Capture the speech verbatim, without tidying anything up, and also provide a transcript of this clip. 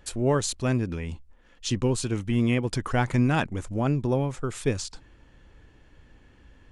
swore splendidly. She boasted of being able to crack a nut with one blow of her fist.